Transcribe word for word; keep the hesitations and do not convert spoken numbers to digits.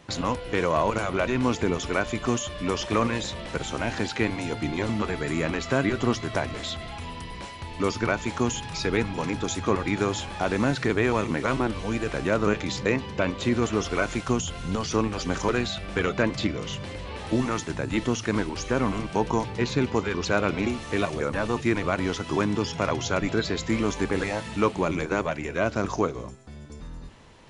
no, pero ahora hablaremos de los gráficos, los clones, personajes que en mi opinión no deberían estar y otros detalles. Los gráficos, se ven bonitos y coloridos, además que veo al Mega Man muy detallado equis de, tan chidos los gráficos, no son los mejores, pero tan chidos. Unos detallitos que me gustaron un poco, es el poder usar al Mii, el ahueonado tiene varios atuendos para usar y tres estilos de pelea, lo cual le da variedad al juego.